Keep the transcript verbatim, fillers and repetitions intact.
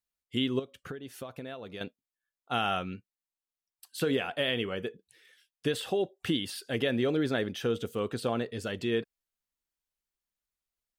he looked pretty fucking elegant. Um, so yeah, anyway, th- this whole piece, again, the only reason I even chose to focus on it is I did